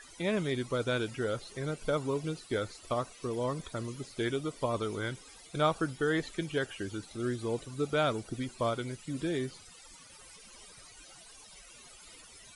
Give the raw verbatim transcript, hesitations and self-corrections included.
Animated by that address, Anna Pavlovna's guests talked for a long time of the state of the fatherland, and offered various conjectures as to the result of the battle to be fought in a few days.